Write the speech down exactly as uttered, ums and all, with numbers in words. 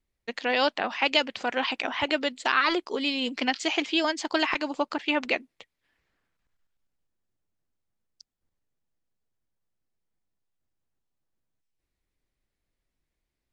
ذكريات او حاجة بتفرحك او حاجة بتزعلك، قولي لي يمكن اتسحل فيه وانسى كل حاجة بفكر فيها بجد.